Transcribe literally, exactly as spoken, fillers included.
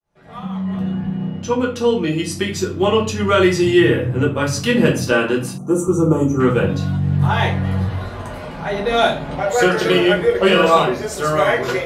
Tom had told me he speaks at one or two rallies a year, and that by skinhead standards, this was a major event. Hi. How you doing? Sir, to meet you. Oh yeah, that's fine.